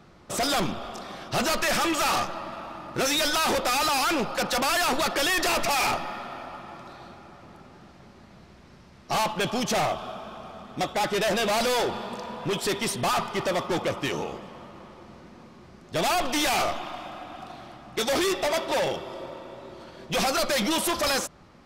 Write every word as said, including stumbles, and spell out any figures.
वसल्लम हजरत हमजा रजी अल्लाह ताला अन्हु का चबाया हुआ कलेजा था। आपने पूछा, मक्का के रहने वालों, मुझसे किस बात की तवक्को करते हो? जवाब दिया कि वही तवक्को जो हजरत यूसुफ अलैहि